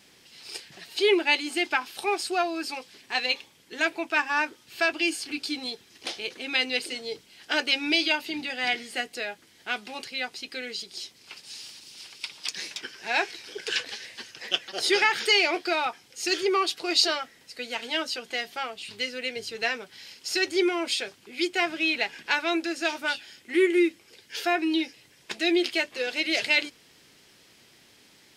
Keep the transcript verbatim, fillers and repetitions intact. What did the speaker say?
Un film réalisé par François Ozon avec l'incomparable Fabrice Lucchini et Emmanuel Seigné. Un des meilleurs films du réalisateur. Un bon thriller psychologique. Hop. Sur Arte encore, ce dimanche prochain, parce qu'il n'y a rien sur T F un, je suis désolée messieurs, dames, ce dimanche huit avril à vingt-deux heures vingt, Lulu, Femme nue, deux mille quatre, ré réalité.